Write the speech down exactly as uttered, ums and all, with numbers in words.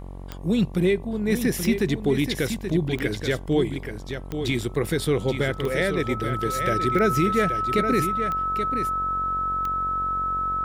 O emprego necessita de políticas públicas de apoio, diz o professor Roberto Heller, da Universidade de Brasília, que é presidente.